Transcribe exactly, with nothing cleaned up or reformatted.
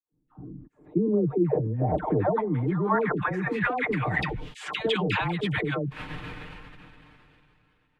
To every major marketplace and shopping cart. Schedule package pickup.